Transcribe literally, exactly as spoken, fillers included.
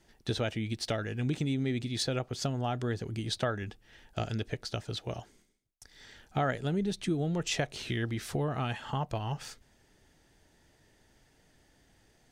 just after you get started. And we can even maybe get you set up with some libraries that would get you started uh, in the Pix stuff as well. All right, let me just do one more check here before I hop off.